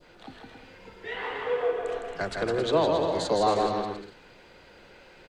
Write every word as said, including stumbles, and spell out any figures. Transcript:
That's going to result. This allows